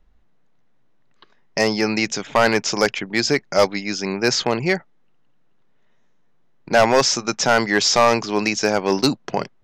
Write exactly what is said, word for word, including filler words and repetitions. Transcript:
and you'll need to find and select your music. I'll be using this one here. Now most of the time your songs will need to have a loop point.